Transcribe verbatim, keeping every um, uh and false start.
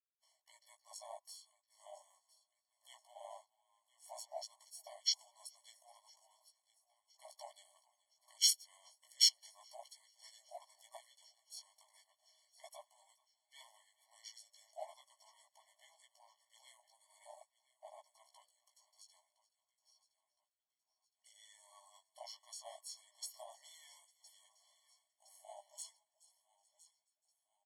Пять лет назад не было возможно представить, что у нас такие вороны живут в картоне в качестве вишенки на торте. И вороны ненавидели все это время. Это был первый в моей жизни день города, который я полюбил и полюбил ее благодаря параду картоне, который мы сделали. И тоже касается и гастрономии, и в музыке.